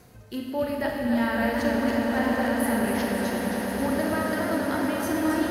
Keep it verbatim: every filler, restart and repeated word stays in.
ഇപ്പോൾ ഇത് ഞായറാഴ്ച സംരക്ഷിച്ചു. കൂടുതൽ വാർത്തകളും അപ്ഡേറ്റ്സുമായി